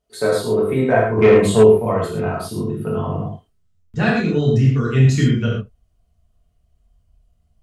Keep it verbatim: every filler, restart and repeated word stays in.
Successful. The feedback we're getting so far has been absolutely phenomenal. Diving a little deeper into the